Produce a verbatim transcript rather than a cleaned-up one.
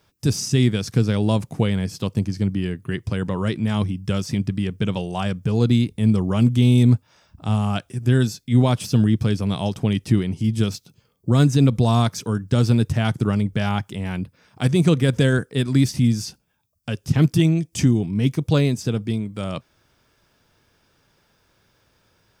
to say this because I love Quay and I still think he's going to be a great player, but right now he does seem to be a bit of a liability in the run game. Uh, there's you watch some replays on the all twenty-two and he just runs into blocks or doesn't attack the running back, and I think he'll get there. At least he's attempting to make a play instead of being the